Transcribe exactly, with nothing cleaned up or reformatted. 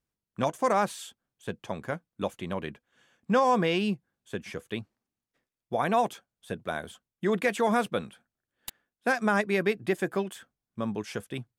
"Not for us," said Tonker. Lofty nodded. "Nor me," said Shufti. "Why not?" said Blouse. "You would get your husband." "That might be a bit difficult," mumbled Shufti.